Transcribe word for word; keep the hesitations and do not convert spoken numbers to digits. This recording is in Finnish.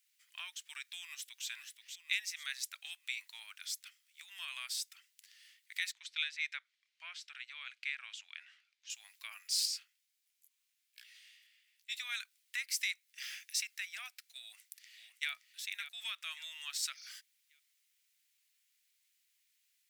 Augsburg-tunnustuksen ensimmäisestä opinkohdasta, Jumalasta, ja keskustelen siitä pastori Joel Kerosuen suon kanssa. Nyt Joel, teksti sitten jatkuu, ja siinä kuvataan muun muassa